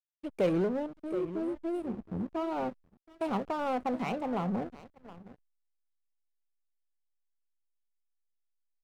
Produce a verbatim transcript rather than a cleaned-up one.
Kỳ luôn á, kỳ luôn á, không có cái không có thanh thản trong lòng á.